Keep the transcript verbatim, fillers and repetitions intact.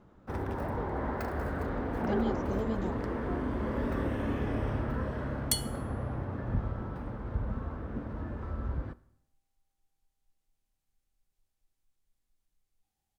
Да нет, в голове нет.